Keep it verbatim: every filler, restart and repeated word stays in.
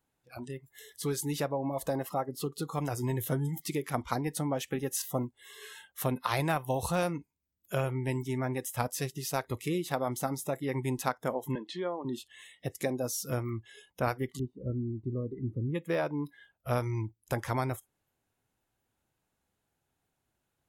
anlegen. So ist nicht, aber um auf deine Frage zurückzukommen, also eine vernünftige Kampagne zum Beispiel jetzt von von einer Woche, ähm, wenn jemand jetzt tatsächlich sagt, okay, ich habe am Samstag irgendwie einen Tag der offenen Tür und ich hätte gern, dass ähm, da wirklich ähm, die Leute informiert werden, ähm, dann kann man eine